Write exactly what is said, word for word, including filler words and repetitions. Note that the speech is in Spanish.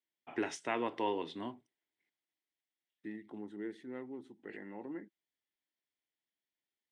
aplastado a todos, ¿no? Sí, como si hubiera sido algo súper enorme.